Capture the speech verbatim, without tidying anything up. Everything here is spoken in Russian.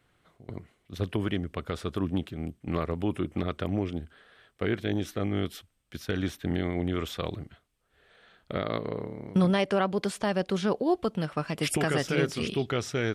за то время, пока сотрудники работают на таможне, поверьте, они становятся специалистами-универсалами. Но на эту работу ставят уже опытных, вы хотите что сказать, касается, людей? Что касается